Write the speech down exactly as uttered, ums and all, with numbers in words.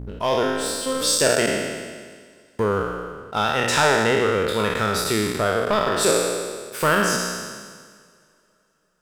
others sort of stepping for uh, entire neighborhoods when it comes to private property. So, friends,